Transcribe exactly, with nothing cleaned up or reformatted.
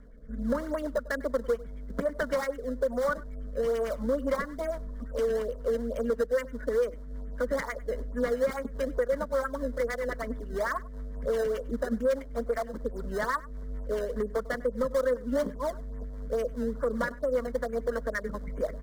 muy, muy importante porque siento que hay un temor eh, muy grande eh, en, en lo que pueda suceder. Entonces, la idea es que en terreno podamos entregarle la tranquilidad eh, y también entregarle seguridad. Eh, lo importante es no correr riesgos eh, y informarse obviamente también por los canales oficiales.